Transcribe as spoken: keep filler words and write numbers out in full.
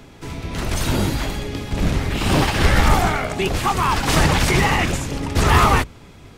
Become a flesh legs!